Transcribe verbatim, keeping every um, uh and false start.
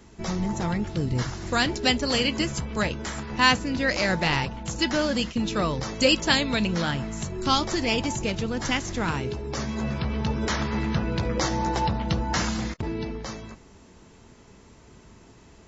Components are included: front ventilated disc brakes, passenger airbag, stability control, daytime running lights. Call today to schedule a test drive.